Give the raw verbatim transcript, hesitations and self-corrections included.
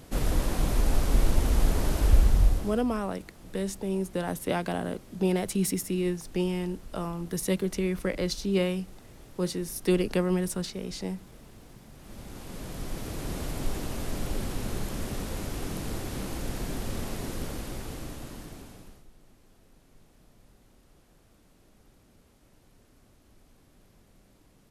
One of my like best things that I say I got out of being at T C C is being um, the secretary for S G A, which is Student Government Association.